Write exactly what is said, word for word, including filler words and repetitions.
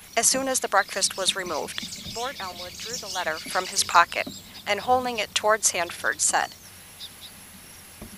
As soon as the breakfast was removed, Lord Elmwood drew the letter from his pocket, and holding it towards Sandford, said,